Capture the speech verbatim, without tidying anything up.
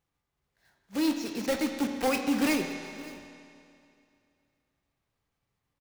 Выйти из этой тупой игры!